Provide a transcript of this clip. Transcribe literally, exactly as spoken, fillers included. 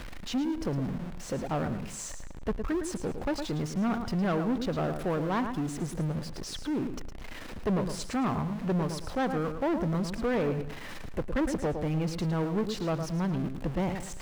"Gentlemen," said Aramis, "the principal question is not to know which of our four lackeys is the most discreet, the most strong, the most clever, or the most brave. The principal thing is to know which loves money the best.